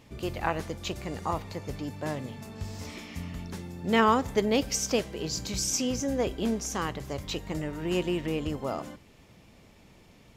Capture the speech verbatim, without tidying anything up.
get out of the chicken after the deboning. Now the next step is to season the inside of that chicken really, really well.